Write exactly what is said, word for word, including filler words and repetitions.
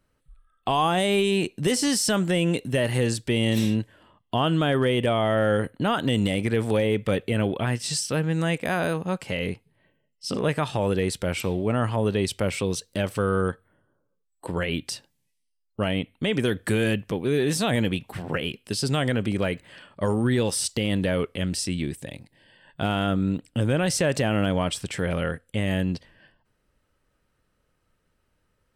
I this is something that has been on my radar, not in a negative way, but in a I just I've been like, oh, okay. So like a holiday special. When are holiday specials ever great? Right? Maybe they're good, but it's not going to be great. This is not going to be like a real standout M C U thing. Um, and then I sat down and I watched the trailer, and